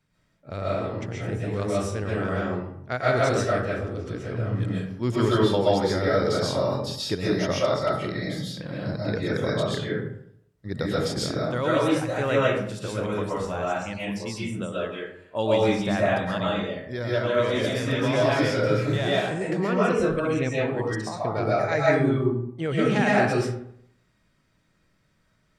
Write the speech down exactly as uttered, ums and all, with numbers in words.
Um, I'm trying to think who else has been around. I, I, would, I would start definitely with Luther. Um, Luther, Luther was always the guy that I saw just getting shots, shots after games. Yeah, yeah, yeah, yeah, last year. I could definitely see that. They're always, I feel like, just over the course of the last handful of seasons, though, they're always dabbing money there. Yeah. Yeah. Kamani is a perfect example of what we're just talking about. The guy who, you know, he had those